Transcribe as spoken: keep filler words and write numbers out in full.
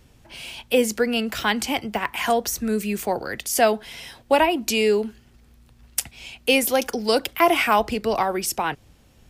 is bringing content that helps move you forward. So what I do is like look at how people are responding.